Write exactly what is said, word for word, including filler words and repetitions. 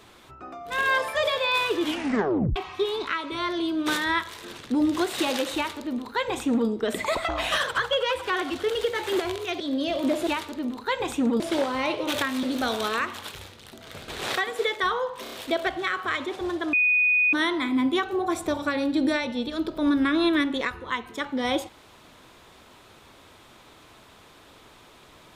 Nah, sudah deh. Jadi packing ada lima bungkus ya guys ya, tapi bukan nasi bungkus. Oke guys, kalau gitu nih kita pindahin ya. Ini udah siap, tapi bukan nasi bungkus. Sesuai urutannya di bawah. Kalian sudah tahu dapatnya apa aja teman-teman. Nah, nanti aku mau kasih tahu ke kalian juga. Jadi untuk pemenang yang nanti aku acak guys,